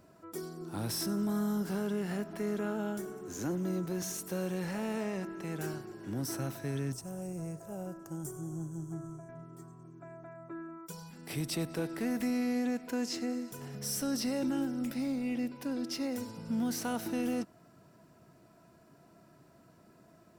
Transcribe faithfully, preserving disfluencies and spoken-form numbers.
आसमां घर है तेरा, ज़मीं बिस्तर है तेरा, मुसाफिर जाएगा कहाँ। खींचे तकदीर तुझे, सुझे ना भीड़ तुझे, मुसाफिर